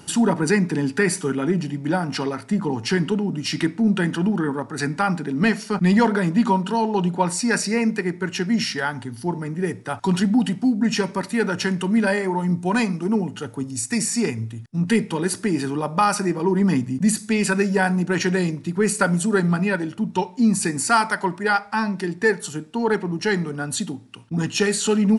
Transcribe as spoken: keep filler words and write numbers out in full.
misura presente nel testo della legge di bilancio all'articolo centododici che punta a introdurre un rappresentante del M E F negli organi di controllo di qualsiasi ente che percepisce, anche in forma indiretta, contributi pubblici a partire da centomila euro, imponendo inoltre a quegli stessi enti un tetto alle spese sulla base dei valori medi di spesa degli anni precedenti. Questa misura, in maniera del tutto insensata, colpirà anche il terzo settore, producendo innanzitutto un eccesso di